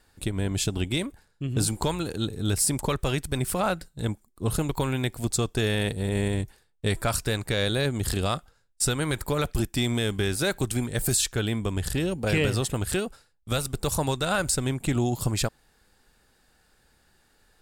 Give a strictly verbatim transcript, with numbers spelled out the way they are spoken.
משדרגים, אז במקום לשים כל פריט בנפרד, הם הולכים לכל מיני קבוצות קחתן כאלה, מחירה, שמים את כל הפריטים בזה, כותבים אפס שקלים במחיר, באזור של המחיר, ואז בתוך המודעה הם שמים כאילו חמישה